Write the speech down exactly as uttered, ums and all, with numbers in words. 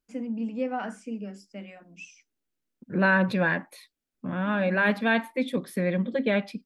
Seni bilge ve asil gösteriyormuş. Lacivert. Ay, laciverti de çok severim. Bu da gerçek